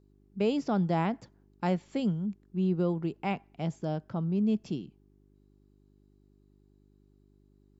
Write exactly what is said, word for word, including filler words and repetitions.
Based on that, I think we will react as a community.